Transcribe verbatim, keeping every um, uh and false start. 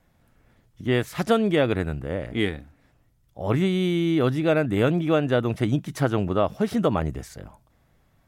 이게 사전 계약을 했는데 예. 어리 어지간한 내연기관 자동차 인기 차종보다 훨씬 더 많이 됐어요.